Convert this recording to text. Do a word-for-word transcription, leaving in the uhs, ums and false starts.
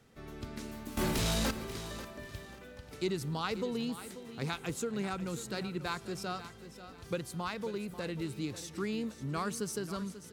It is my belief, I, ha- I certainly have no study to back this up, but it's my belief that it is the extreme narcissism